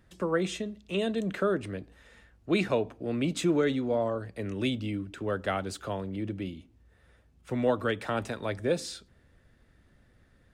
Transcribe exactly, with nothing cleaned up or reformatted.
inspiration, and encouragement we hope will meet you where you are and lead you to where God is calling you to be. For more great content like this,